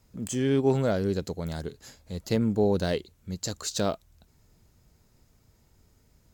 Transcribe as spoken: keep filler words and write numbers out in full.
じゅうごふんぐらい歩いたところにある、えー、展望台、めちゃくちゃ